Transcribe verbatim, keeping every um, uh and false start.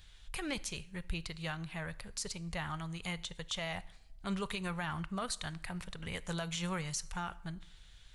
"Committee," repeated young Herricote, sitting down on the edge of a chair and looking around most uncomfortably at the luxurious apartment.